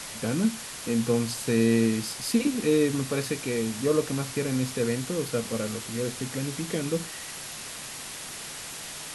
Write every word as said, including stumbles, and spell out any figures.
mexicana. Entonces, sí, eh, me parece que yo lo que más quiero en este evento, o sea, para lo que yo estoy planificando,